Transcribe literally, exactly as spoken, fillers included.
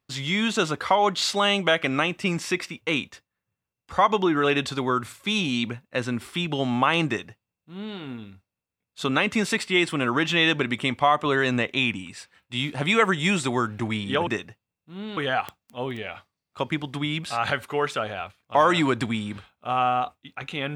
was used as a college slang back in nineteen sixty-eight, probably related to the word phoebe, as in feeble-minded. Hmm. So nineteen sixty-eight is when it originated, but it became popular in the eighties. Do you have you ever used the word dweeb? Yo, did? Mm, oh, yeah. Oh, yeah. Call people dweebs? Uh, of course I have. Are uh, you a dweeb? Uh, I can